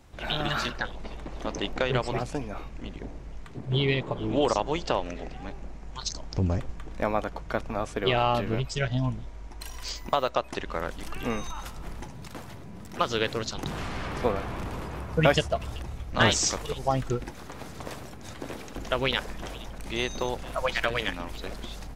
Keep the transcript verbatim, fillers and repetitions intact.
일단待って一回ラボで見るよ。右上か。おおラボいたわもうごめん。マジか。どんまい？いやまだこっから直せるわ。いやーブリッジらへんおんの。まだ勝ってるからゆっくり。うん。まず上取るちゃんと。そうだね。取り入っちゃった。ナイス。ここ行く。ラボいな。ゲート。ラボいなラボいな。